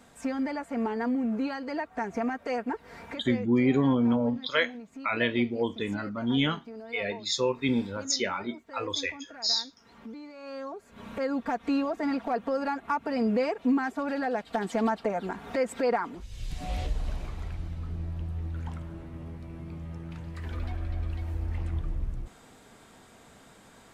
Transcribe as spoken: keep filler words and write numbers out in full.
della Semana Mundial de Lactancia Materna. Contribuirono inoltre alle rivolte in Albania e ai disordini razziali a Los Angeles. Videos educativos en el cual podrán aprender más sobre la lactancia materna. Te esperamos.